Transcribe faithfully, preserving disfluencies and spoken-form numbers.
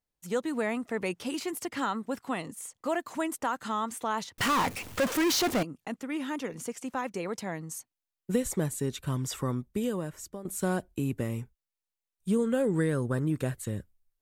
you'll be wearing for vacations to come with Quince. Go to quince.com slash pack for free shipping and three sixty-five day returns. This message comes from B O F sponsor eBay. You'll know real when you get it.